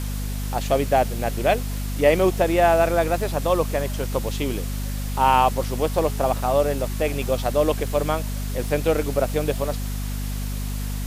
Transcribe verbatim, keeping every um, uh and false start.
a su hábitat natural. Y ahí me gustaría darle las gracias a todos los que han hecho esto posible, a por supuesto los trabajadores, los técnicos, a todos los que forman el Centro de Recuperación de Fauna